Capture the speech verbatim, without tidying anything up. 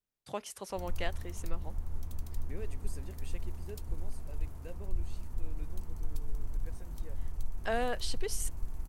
trois qui se transforme en quatre et c'est marrant. Mais ouais, du coup, ça veut dire que chaque épisode commence avec d'abord le chiffre, le nombre de, de personnes qu'il y a. Euh, je sais plus si